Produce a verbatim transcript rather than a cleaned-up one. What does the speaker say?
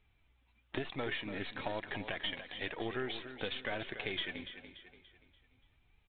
This motion is called convection. It orders the stratification.